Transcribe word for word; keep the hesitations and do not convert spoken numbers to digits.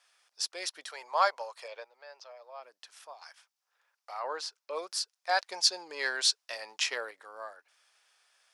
The space between my bulkhead and the men's I allotted to five. Bowers, Oates, Atkinson, Mears, and Cherry Garrard.